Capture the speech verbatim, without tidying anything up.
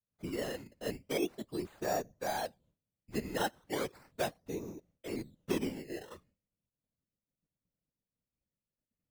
the end, and basically said that the Nets were expecting a bidding war.